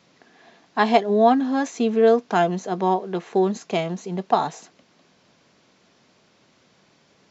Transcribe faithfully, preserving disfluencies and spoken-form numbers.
I had warned her several times about the phone scams in the past